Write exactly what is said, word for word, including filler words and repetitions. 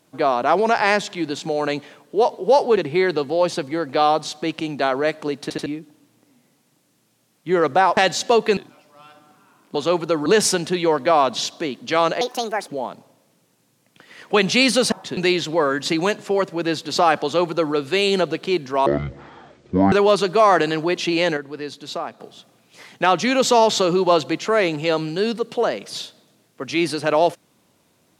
God. I want to ask you this morning, what, what would hear the voice of your God speaking directly to you? You're about had spoken was over the listen to your God speak. John eighteen verse one. When Jesus had these words, he went forth with his disciples over the ravine of the Kidron. There was a garden in which he entered with his disciples. Now Judas also, who was betraying him, knew the place, for Jesus had often